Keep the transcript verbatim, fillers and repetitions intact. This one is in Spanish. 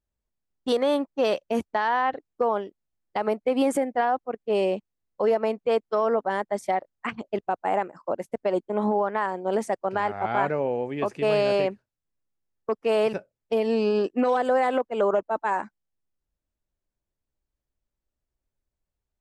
Tienen que estar con la mente bien centrada porque obviamente todos lo van a tachar. "Ah, el papá era mejor, este pelito no jugó nada, no le sacó nada al papá, Claro, obvio, es que porque, imagínate, porque o él, sea, él no va a lograr lo que logró el papá".